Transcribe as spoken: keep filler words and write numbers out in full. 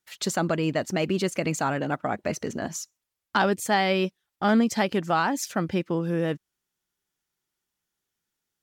to somebody that's maybe just getting started in a product-based business? I would say only take advice from people who have